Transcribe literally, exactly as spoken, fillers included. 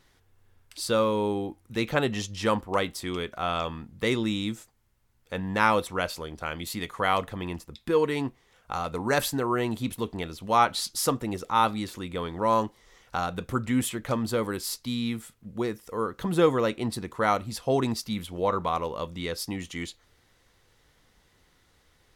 So they kind of just jump right to it. Um, they leave, and now it's wrestling time. You see the crowd coming into the building. Uh, the ref's in the ring. He keeps looking at his watch. Something is obviously going wrong. Uh, the producer comes over to Steve with, or comes over like into the crowd. He's holding Steve's water bottle of the uh, snooze juice.